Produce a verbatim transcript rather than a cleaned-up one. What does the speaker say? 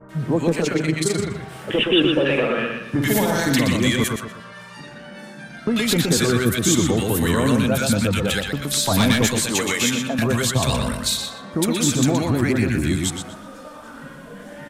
We'll catch up with you soon. Before acting on the offer, please consider if it's suitable for your own investment objectives, financial situation, and risk tolerance. To listen to more great interviews,